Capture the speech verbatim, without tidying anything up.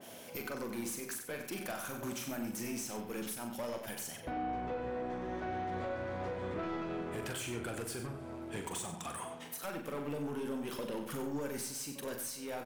ეკოლოგიის ექსპერტი კახა გუჩმანიძე ისაუბრებს ამ ყველაფერზე. ეთერშია გადაცემა ეკოსამყარო. წყალი პრობლემური რომ იყო და უფრო უარესი სიტუაცია